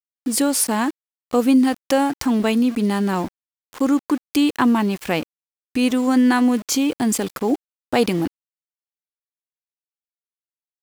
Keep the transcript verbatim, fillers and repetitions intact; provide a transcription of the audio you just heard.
ज'सआ अविन्हट्ट थंबाईनि बिनानाव परुकुट्टी आम्मानिफ्राय पेरूवन्नामुझी ओनसोलखौ बायदोंमोन।